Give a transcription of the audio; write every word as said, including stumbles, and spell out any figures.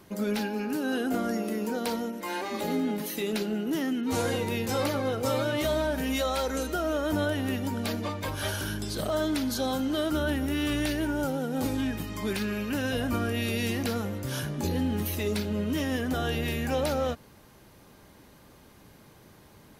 Gülün ayla bintinin ayla yar yardan ayla can candan ayla gülün ayla bintinin ayla